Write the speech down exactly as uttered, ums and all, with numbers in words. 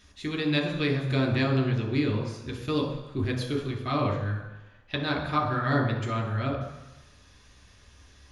She would inevitably have gone down under the wheels, if Philip, who had swiftly followed her, had not caught her arm and drawn her up.